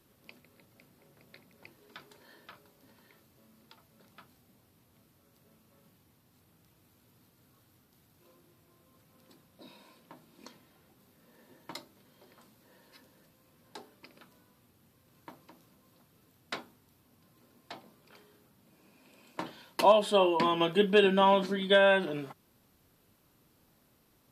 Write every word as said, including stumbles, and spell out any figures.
Also, um, a good bit of knowledge for you guys, and